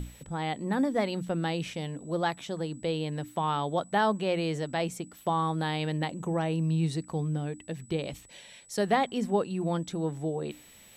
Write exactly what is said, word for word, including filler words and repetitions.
player, none of that information will actually be in the file. What they'll get is a basic file name and that grey musical note of death. So that is what you want to avoid.